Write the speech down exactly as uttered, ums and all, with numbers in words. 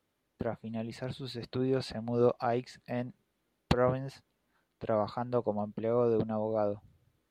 Tras finalizar sus estudios se mudó a Aix-en-Provence, trabajando como empleado de un abogado.